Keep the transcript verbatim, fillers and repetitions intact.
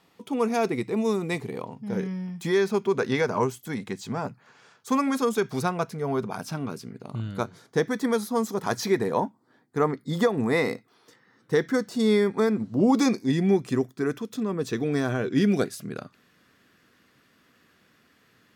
소통을 해야 되기 때문에 그래요. 그러니까 음. 뒤에서 또 얘기가 나올 수도 있겠지만 손흥민 선수의 부상 같은 경우에도 마찬가지입니다. 음. 그러니까 대표팀에서 선수가 다치게 돼요. 그러면 이 경우에 대표팀은 모든 의무 기록들을 토트넘에 제공해야 할 의무가 있습니다.